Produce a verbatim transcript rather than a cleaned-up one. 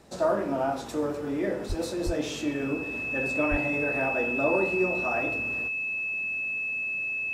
Starting the last two or three years. This is a shoe that is going to either have a lower heel height